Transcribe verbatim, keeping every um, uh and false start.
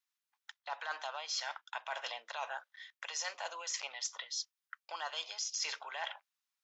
La planta baixa, a part de l'entrada, presenta dues finestres, una d'elles circular.